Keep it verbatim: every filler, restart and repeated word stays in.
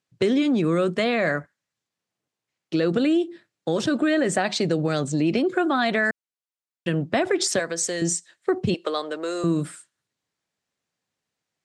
billion euro there. Globally, Autogrill is actually the world's leading provider in beverage services for people on the move.